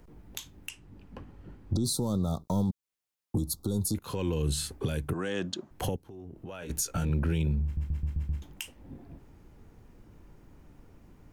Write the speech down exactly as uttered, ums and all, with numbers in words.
This one na umbrella with plenty colors like red, purple, white and green.